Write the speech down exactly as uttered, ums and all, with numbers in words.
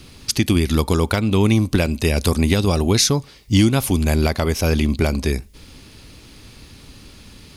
Sustituirlo colocando un implante atornillado al hueso y una funda en la cabeza del implante.